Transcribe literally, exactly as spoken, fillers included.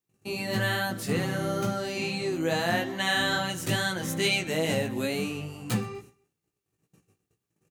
Then I'll tell you right now, it's gonna stay that way.